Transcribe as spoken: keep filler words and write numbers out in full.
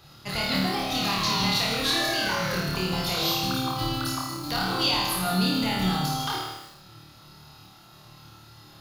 Bele kíváncsitása és vidám történetei. Tanuljátszva minden nap.